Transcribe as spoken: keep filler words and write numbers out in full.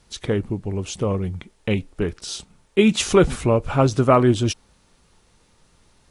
It's capable of storing eight bits. Each flip-flop has the values as